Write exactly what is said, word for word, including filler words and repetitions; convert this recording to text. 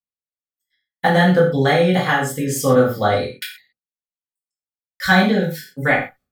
And then the blade has these sort of like kind of rec-